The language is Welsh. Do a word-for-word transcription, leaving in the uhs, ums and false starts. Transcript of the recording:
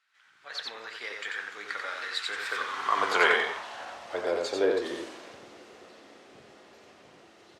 Oes modd i chi edrych yn fwy cyfalus drwy'r ffilm am y dre? Oedd ar y teledu.